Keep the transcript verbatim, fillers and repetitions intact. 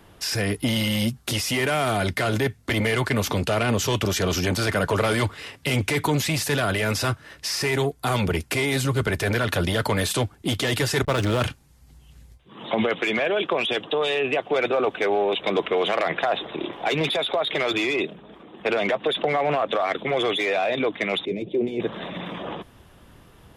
Sí, y quisiera, alcalde, primero que nos contara a nosotros y a los oyentes de Caracol Radio en qué consiste la alianza Cero Hambre. ¿Qué es lo que pretende la alcaldía con esto y qué hay que hacer para ayudar? Hombre, primero el concepto es de acuerdo a lo que vos, con lo que vos arrancaste. Hay muchas cosas que nos dividen, pero venga, pues pongámonos a trabajar como sociedad en lo que nos tiene que unir